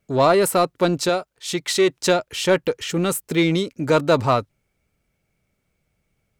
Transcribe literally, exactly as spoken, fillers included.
ವಾಯಸಾತ್ಪಂಚ ಶಿಕ್ಷೇಚ್ಚ ಷಟ್ ಶುನಸ್ತ್ರೀಣಿ ಗರ್ದಭಾತ್।